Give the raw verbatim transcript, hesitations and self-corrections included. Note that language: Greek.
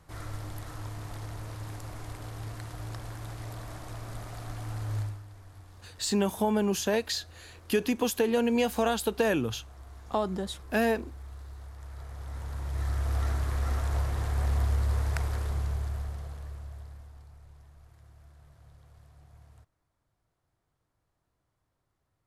Συνεχόμενου σεξ και ο τύπος τελειώνει μία φορά στο τέλος. Όντως. Ε...